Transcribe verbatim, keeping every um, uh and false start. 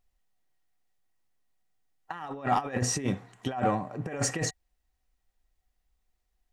Ah, bueno, a ver, sí, claro, pero es que